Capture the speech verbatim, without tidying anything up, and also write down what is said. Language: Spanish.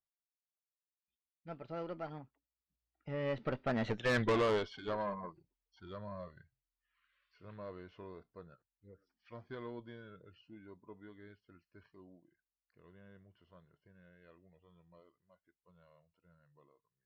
No, por toda Europa no. Es por España, sí. Aquí en Baleares se llama AVE. Se llama AVE. Se llama AVE solo de España. Francia luego tiene el suyo propio, que es el T G V, que lo tiene muchos años. Tiene algunos años más, más que España, un tren en bala también.